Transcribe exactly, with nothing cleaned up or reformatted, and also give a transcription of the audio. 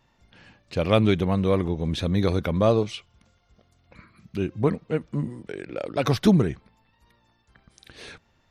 charlando y tomando algo con mis amigos de Cambados. Eh, bueno, eh, la, la costumbre.